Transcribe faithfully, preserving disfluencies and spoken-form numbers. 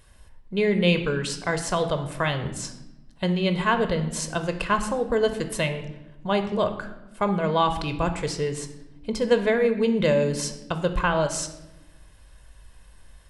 Near neighbours are seldom friends, and the inhabitants of the Castle Berlifitzing might look, from their lofty buttresses, into the very windows of the palace.